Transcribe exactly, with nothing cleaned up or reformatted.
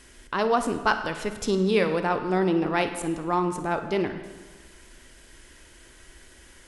I wasn't butler fifteen year without learning the rights and the wrongs about dinner.